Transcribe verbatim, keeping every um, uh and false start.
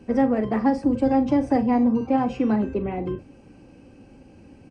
अर्जावर दहा सूचकांच्या सह्या नव्हत्या अशी माहिती मिळाली.